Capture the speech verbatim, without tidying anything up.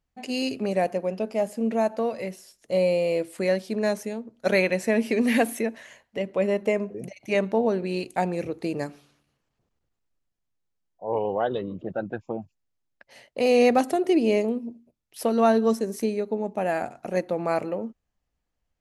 Aquí, mira, te cuento que hace un rato es, eh, fui al gimnasio, regresé al gimnasio, después de, tem- Sí. de tiempo volví a mi rutina. Oh, vale, ¿y qué tal te fue? Eh, bastante bien, solo algo sencillo como para retomarlo.